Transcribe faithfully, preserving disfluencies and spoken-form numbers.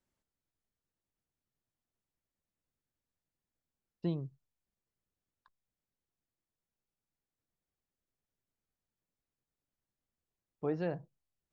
Sim. Pois é.